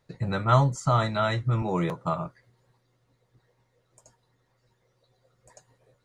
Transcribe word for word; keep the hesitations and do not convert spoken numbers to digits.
in the Mount Sinai Memorial Park.